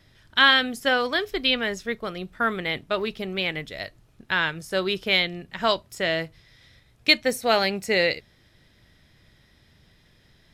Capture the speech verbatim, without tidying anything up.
Um, so lymphedema is frequently permanent, but we can manage it. Um, so we can help to get the swelling to